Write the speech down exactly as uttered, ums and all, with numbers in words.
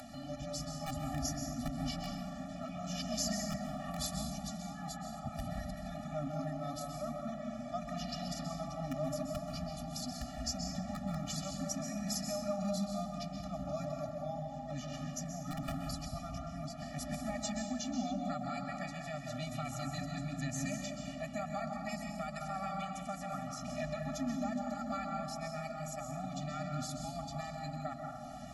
continuidade do trabalho, na área da saúde, na área do esporte, na área da educação.